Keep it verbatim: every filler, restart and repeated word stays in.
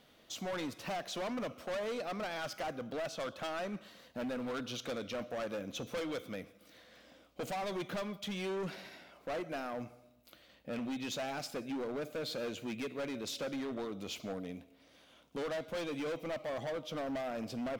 this morning's text. So I'm going to pray. I'm going to ask God to bless our time, and then we're just going to jump right in. So pray with me. Well, Father, we come to you right now, and we just ask that you are with us as we get ready to study your word this morning. Lord, I pray that you open up our hearts and our minds, and my